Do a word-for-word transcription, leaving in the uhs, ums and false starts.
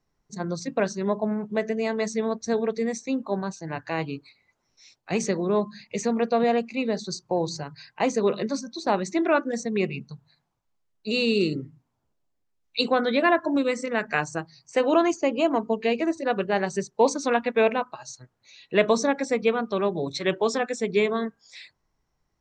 Pensando, sí, pero así mismo como me tenía a mí, así mismo seguro tiene cinco más en la calle. Ay, seguro, ese hombre todavía le escribe a su esposa. Ay, seguro. Entonces, tú sabes, siempre va a tener ese miedito. Y, y cuando llega la convivencia en la casa, seguro ni se llevan, porque hay que decir la verdad, las esposas son las que peor la pasan. La esposa es la que se llevan todos los boches, la esposa es la que se llevan